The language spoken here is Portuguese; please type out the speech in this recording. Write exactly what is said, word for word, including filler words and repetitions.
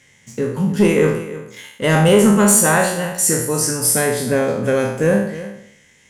Eu comprei, eu, é a mesma passagem, né? Que se eu fosse no site da, da Latam,